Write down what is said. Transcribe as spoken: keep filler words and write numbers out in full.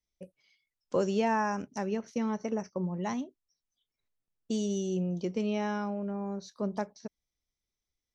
podía, había opción a hacerlas como online y yo tenía unos contactos